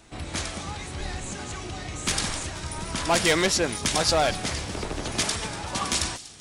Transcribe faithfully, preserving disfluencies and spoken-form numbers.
Mikey, I'm missing. My side.